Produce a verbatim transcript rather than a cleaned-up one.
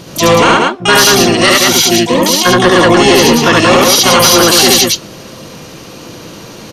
Jove va assolir diversos títols en categories inferiors de la selecció.